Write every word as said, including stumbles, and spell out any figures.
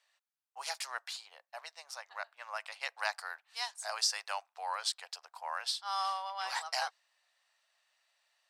we have to repeat it. Everything's like, rep, you know, like a hit record. Yes. I always say, don't bore us, get to the chorus. Oh, I you love ha- that.